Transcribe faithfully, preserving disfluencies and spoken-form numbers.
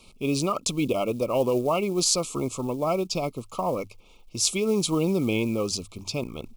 It is not to be doubted that although Whitey was suffering from a light attack of colic, his feelings were in the main those of contentment.